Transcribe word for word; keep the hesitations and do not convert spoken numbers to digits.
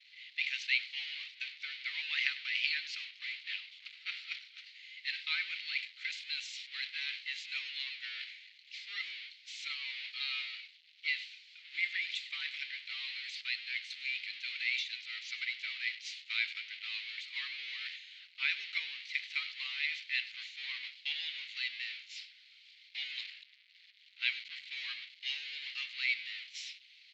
because they all they're, they're all I have my hands on right now. And I would like a Christmas where that is no longer true. So uh, if we reach five hundred dollars by next week in donations, or if somebody donates five hundred dollars or more, I will go on TikTok Live and perform all of Les Mis. All of it. I will perform all of Les Mis.